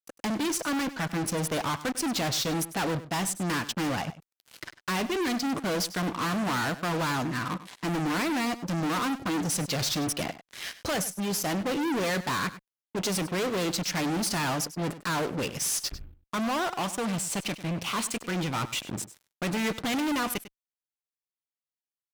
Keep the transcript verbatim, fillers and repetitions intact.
and based on my preferences, they offered suggestions that would best match my life. I've been renting clothes from Armoire for a while now, and the more I rent, the more on point the suggestions get. Plus, you send what you wear back, which is a great way to try new styles without waste. Armoire also has such a fantastic range of options. Whether you're planning an outfit